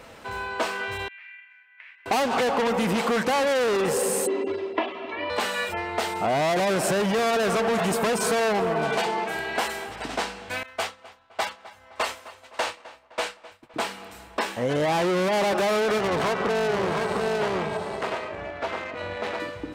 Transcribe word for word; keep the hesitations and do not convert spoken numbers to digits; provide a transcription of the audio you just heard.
Aunque con dificultades, ahora el Señor está muy dispuesto. Y ayudar a cada uno de nosotros.